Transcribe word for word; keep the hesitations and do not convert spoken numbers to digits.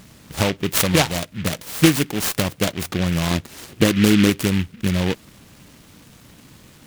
help with some yeah. of that, that physical stuff that was going on that may make him, you know,